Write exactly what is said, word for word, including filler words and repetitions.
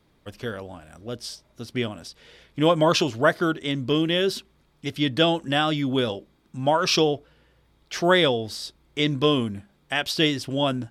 North Carolina. Let's let's be honest. You know what Marshall's record in Boone is? If you don't, now you will. Marshall trails in Boone. App State has won